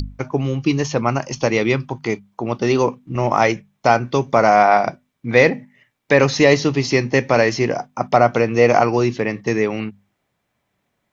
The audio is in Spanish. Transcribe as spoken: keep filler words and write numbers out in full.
como un fin de semana estaría bien porque, como te digo, no hay tanto para ver, pero sí hay suficiente para decir, a- para aprender algo diferente de un